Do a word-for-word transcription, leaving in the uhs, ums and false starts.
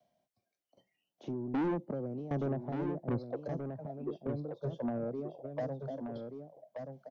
Giulio provenía de una familia aristocrática, diciendo que su mayoría ocuparon cargos